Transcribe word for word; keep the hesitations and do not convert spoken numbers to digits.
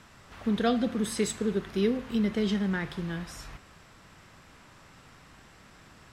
Control de procés productiu i neteja de màquines.